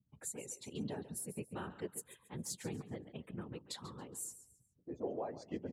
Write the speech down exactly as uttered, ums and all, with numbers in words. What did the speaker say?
access to Indo-Pacific markets and strengthen economic ties. There's always given